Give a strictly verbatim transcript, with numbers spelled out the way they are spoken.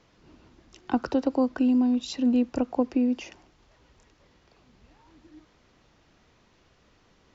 а кто такой климович сергей прокопьевич